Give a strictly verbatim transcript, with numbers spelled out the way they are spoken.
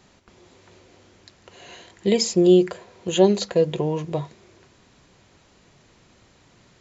лесник женская дружба